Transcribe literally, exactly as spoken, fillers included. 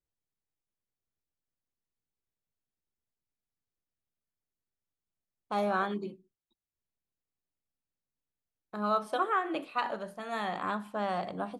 ايوه عندي. هو بصراحة عندك حق، بس انا عارفة الواحد